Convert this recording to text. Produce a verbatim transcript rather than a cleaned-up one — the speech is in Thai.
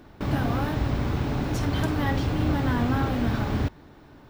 แต่ว่าฉันทำงานที่นี่มานานมากเลยนะคะ